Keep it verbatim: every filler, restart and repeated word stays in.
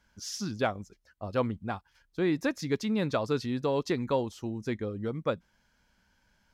氏这样子啊，叫米娜。所以这几个纪念角色其实都建构出这个原本